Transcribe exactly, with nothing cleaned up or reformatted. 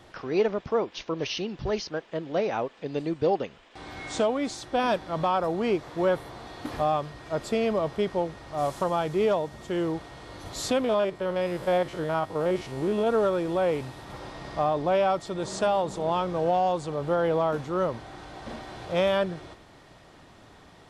creative approach for machine placement and layout in the new building. So we spent about a week with um, a team of people uh, from Ideal to simulate their manufacturing operation. We literally laid uh, layouts of the cells along the walls of a very large room. And